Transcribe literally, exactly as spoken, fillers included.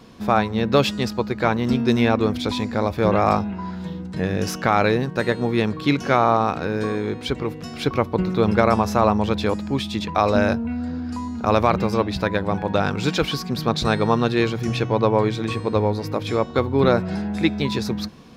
Fajnie, dość niespotykanie, nigdy nie jadłem wcześniej kalafiora z curry. Tak jak mówiłem, kilka przypraw, przypraw pod tytułem garam masala możecie odpuścić, ale, ale warto zrobić tak, jak wam podałem. Życzę wszystkim smacznego, mam nadzieję, że film się podobał. Jeżeli się podobał, zostawcie łapkę w górę, kliknijcie subskrypcję.